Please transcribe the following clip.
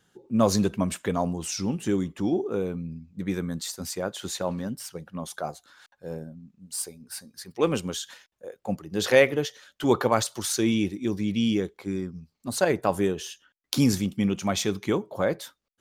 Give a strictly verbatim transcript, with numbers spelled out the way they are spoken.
Nós ainda tomamos pequeno almoço juntos, eu e tu, hum, devidamente distanciados socialmente, se bem que no nosso caso, hum, sem, sem, sem problemas, mas eh, cumprindo as regras. Tu acabaste por sair, eu diria que, não sei, talvez quinze, vinte minutos mais cedo que eu, correto?